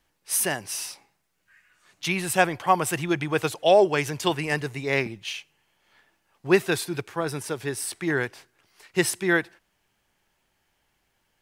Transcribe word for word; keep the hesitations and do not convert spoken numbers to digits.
sense. Jesus having promised that he would be with us always until the end of the age, with us through the presence of his Spirit. His Spirit